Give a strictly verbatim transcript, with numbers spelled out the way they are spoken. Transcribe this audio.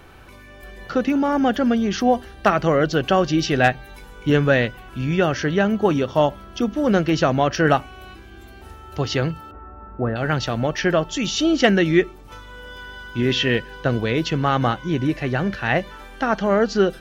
可听妈妈这么一说，大头儿子着急起来，因为鱼要是腌过以后就不能给小猫吃了。不行，我要让小猫吃到最新鲜的鱼。于是等围裙妈妈一离开阳台，大头儿子